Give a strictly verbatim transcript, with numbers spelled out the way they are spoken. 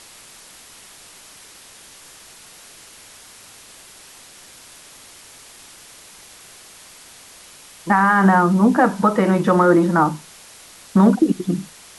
Ah, não, nunca botei no idioma original. Nunca mesmo.